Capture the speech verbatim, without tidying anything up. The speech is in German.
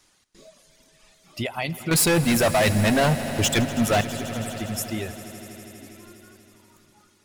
Die Einflüsse dieser beiden Männer bestimmten seinen zukünftigen Stil.